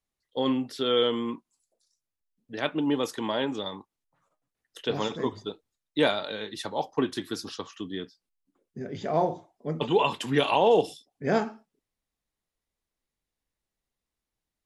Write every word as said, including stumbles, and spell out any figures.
und ähm, der hat mit mir was gemeinsam. Stefan Fuchse. Ja, äh, ich habe auch Politikwissenschaft studiert. Ja, ich auch. Und Ach, du, ach, du ja auch? Ja.